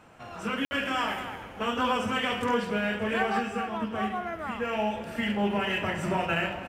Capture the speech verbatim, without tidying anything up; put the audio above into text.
Zrobimy tak, mam do was mega prośbę, ponieważ jest ze mną tutaj wideo filmowanie tak zwane.